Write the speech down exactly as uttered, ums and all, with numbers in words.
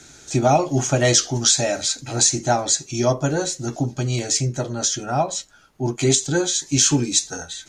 El festival ofereix concerts, recitals i òperes de companyies internacionals, orquestres i solistes.